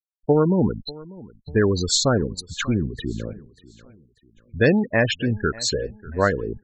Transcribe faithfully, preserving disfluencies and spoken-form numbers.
For a moment, there was a silence between the two men. Then Ashton-Kirk said, dryly,